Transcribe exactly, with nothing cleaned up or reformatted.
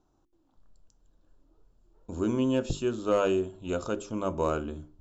вы меня все зае я хочу на бали